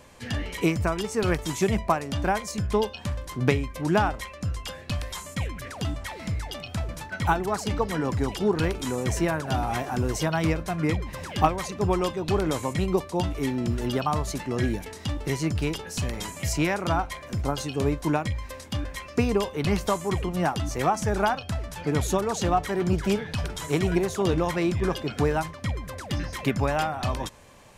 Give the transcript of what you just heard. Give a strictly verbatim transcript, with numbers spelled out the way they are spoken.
establece restricciones para el tránsito vehicular. Algo así como lo que ocurre, y lo decían, a, a lo decían ayer también, algo así como lo que ocurre los domingos con el, el llamado ciclodía. Es decir, que se cierra el tránsito vehicular, pero en esta oportunidad se va a cerrar, pero solo se va a permitir el ingreso de los vehículos que puedan, que puedan